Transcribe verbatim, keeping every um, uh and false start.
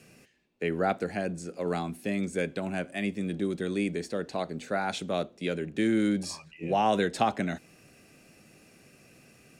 They wrap their heads around things that don't have anything to do with their lead. They start talking trash about the other dudes oh, yeah. while they're talking to her.